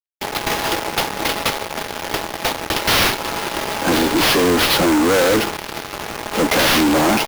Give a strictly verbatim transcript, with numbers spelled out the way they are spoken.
As you can see, it's turned red, the cat and light.